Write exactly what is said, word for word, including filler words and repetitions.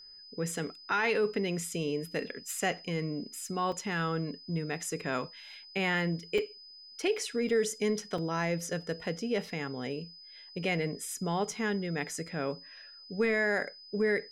with some eye-opening scenes that are set in small-town New Mexico. And it takes readers into the lives of the Padilla family, again, in small-town New Mexico, where we're